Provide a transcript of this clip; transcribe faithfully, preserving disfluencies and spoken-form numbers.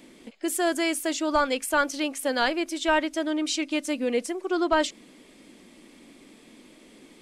Kısağı'da ESTAŞ olan Eksantrenk Sanayi ve Ticaret Anonim Şirketi Yönetim Kurulu Başkanı